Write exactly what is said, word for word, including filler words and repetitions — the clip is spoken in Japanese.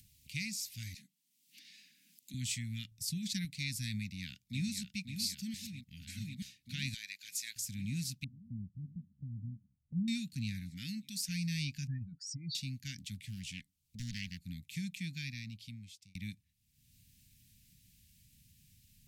ケースファイル。今週はソーシャル経済メディアニュースピックスとの海外で活躍するニュースピックスニューヨークにあるマウントサイナイ医科大学精神科助教授、同大学の救急外来に勤務している